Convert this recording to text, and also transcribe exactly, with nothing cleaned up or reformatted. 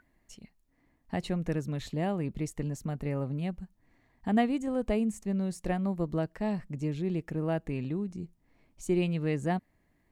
О чем ты размышляла и пристально смотрела в небо? Она видела таинственную страну в облаках, где жили крылатые люди, сиреневые замки,